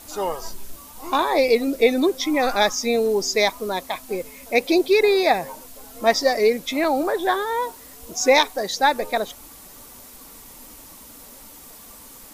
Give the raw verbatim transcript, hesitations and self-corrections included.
Pessoas. Ah, ele, ele não tinha assim o certo na carteira. É quem queria. Mas ele tinha uma já certas, sabe? Aquelas